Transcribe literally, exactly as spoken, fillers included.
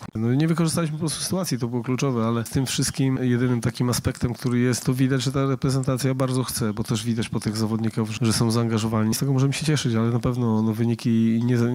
No nie wykorzystaliśmy po prostu sytuacji, to było kluczowe, ale z tym wszystkim jedynym takim aspektem, który jest, to widać, że ta reprezentacja bardzo chce, bo też widać po tych zawodnikach, że są zaangażowani. Z tego możemy się cieszyć, ale na pewno no, wyniki nie